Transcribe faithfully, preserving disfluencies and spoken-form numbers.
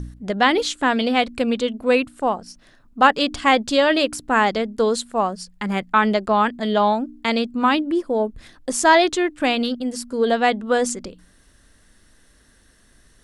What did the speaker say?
The banished family had committed great faults, but it had dearly expiated those faults and had undergone a long, and it might be hoped, a salutary training in the school of adversity.